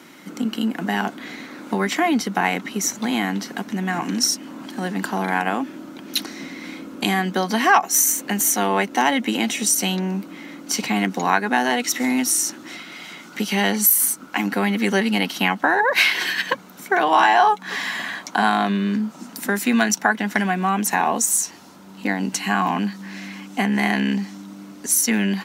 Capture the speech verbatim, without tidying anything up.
Thinking about, well, we're trying to buy a piece of land up in the mountains. I live in Colorado, and build a house. And so I thought it'd be interesting to kind of blog about that experience, because I'm going to be living in a camper for a while. Um, for a few months parked in front of my mom's house here in town, and then soon